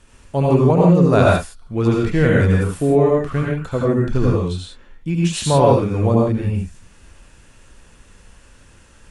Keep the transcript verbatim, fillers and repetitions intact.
On the one on the left was a pyramid of four print-covered pillows, each smaller than the one beneath.